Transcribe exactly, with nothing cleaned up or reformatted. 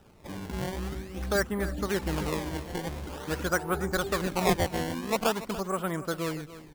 to jakim jest człowiekiem, bo jak się tak bezinteresownie pomaga, to naprawdę jestem pod wrażeniem tego i